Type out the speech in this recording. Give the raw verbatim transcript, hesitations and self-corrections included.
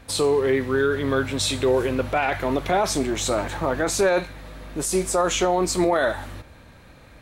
So a rear emergency door in the back on the passenger side. Like I said, the seats are showing some wear.